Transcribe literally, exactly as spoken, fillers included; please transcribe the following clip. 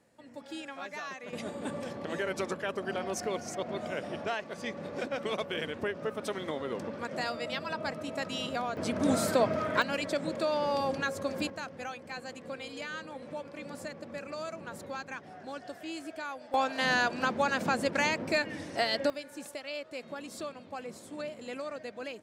Un pochino magari. Esatto. Magari ha già giocato qui l'anno scorso, ok. Dai, sì. Va bene, poi, poi facciamo il nome dopo. Matteo, veniamo alla partita di oggi. Busto, hanno ricevuto una sconfitta però in casa di Conegliano, un buon primo set per loro, una squadra molto fisica, un buon, una buona fase break. Eh, dove insisterete? Quali sono un po' le, sue, le loro debolezze?